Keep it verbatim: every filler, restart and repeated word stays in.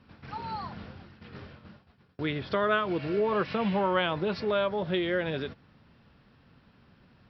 We start out with water somewhere around this level here, and as it